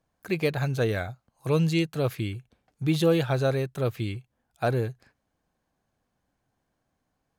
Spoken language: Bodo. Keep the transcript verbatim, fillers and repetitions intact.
क्रिकेट हानजाया रणजी ट्रॉफी, विजय हजारे ट्रॉफी आरो